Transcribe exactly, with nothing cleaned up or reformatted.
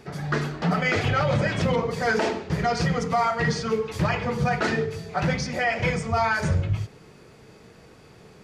I mean, you know, I was into it because, you know, she was biracial, light complected. I think she had hazel eyes.